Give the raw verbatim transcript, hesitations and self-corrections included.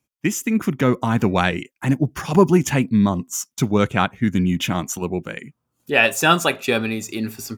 this thing could go either way, and it will probably take months to work out who the new chancellor will be. Yeah, it sounds like Germany's in for some